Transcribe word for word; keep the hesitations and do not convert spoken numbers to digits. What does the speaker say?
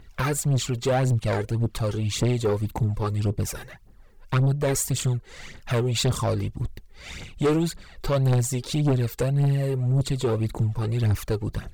عزمش رو جزم کرده بود تا ریشه جاوید کمپانی رو بزنه، اما دستشون همیشه خالی بود. یه روز تا نزدیکی گرفتن موچ جاوید کمپانی رفته بودن.